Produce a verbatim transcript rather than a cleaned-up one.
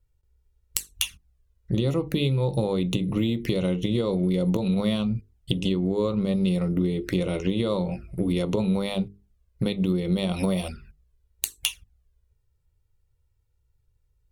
Lyetopiny o i digri pieraryo wi abongwen i dyewor me nino dwe pieraryo wi abongwen me dwe me angwen.